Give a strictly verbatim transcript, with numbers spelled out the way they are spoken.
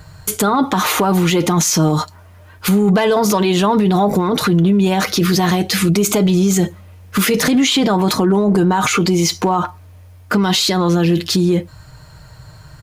Le destin, parfois, vous jette un sort. Vous balance dans les jambes une rencontre, une lumière qui vous arrête, vous déstabilise, vous fait trébucher dans votre longue marche au désespoir, comme un chien dans un jeu de quilles.